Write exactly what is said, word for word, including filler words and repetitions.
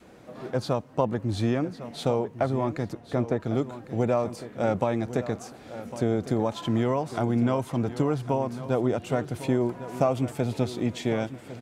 It's a public museum, so everyone can, can take a look without uh, buying a ticket to, to watch the murals. And we know from the tourist board that we attract a few thousand visitors each year.